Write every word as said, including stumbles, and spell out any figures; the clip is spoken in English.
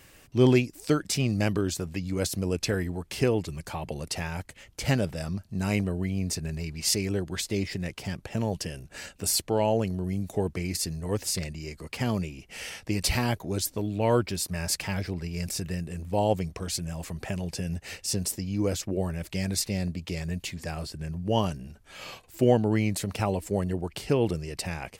Lily, thirteen members of the U S military were killed in the Kabul attack. Ten of them, nine Marines and a Navy sailor, were stationed at Camp Pendleton, the sprawling Marine Corps base in North San Diego County. The attack was the largest mass casualty incident involving personnel from Pendleton since the U S war in Afghanistan began in two thousand one. Four Marines from California were killed in the attack.